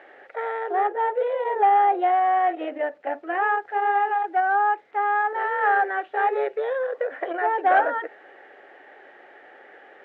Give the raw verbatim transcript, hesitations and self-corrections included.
Стала белая лебедка, плакала, достала наша лебедка.